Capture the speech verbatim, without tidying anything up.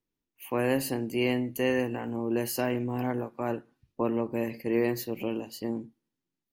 Fue descendiente de la nobleza aimara local, por lo que describe en su relación.